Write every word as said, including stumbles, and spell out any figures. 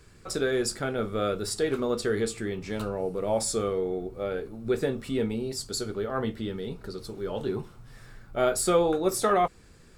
Today is kind of uh, the state of military history in general, but also uh, within P M E, specifically Army P M E, because that's what we all do. Uh, so let's start off